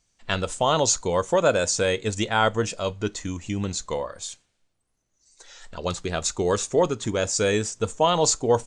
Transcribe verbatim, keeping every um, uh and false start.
And the final score for that essay is the average of the two human scores. Now, once we have scores for the two essays, the final score